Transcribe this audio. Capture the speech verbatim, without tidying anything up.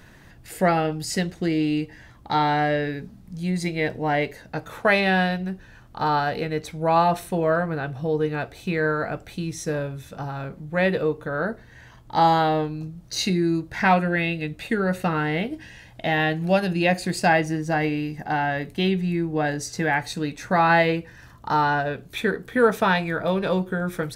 from simply uh, using it like a crayon uh, in its raw form. And I'm holding up here a piece of uh, red ochre, um, to powdering and purifying. And one of the exercises I uh, gave you was to actually try uh, pur purifying your own ochre from